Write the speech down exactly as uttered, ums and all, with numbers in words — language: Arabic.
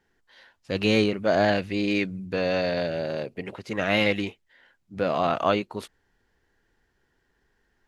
سجاير بقى، فيب، آه، بنيكوتين عالي، بايكوس.